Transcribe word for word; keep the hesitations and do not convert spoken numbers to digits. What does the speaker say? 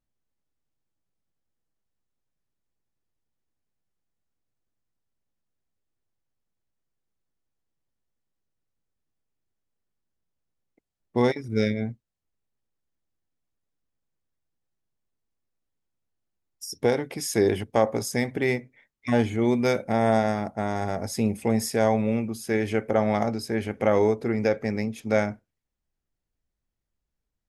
Pois é. Espero que seja. O Papa sempre ajuda a, a assim, influenciar o mundo, seja para um lado, seja para outro, independente da.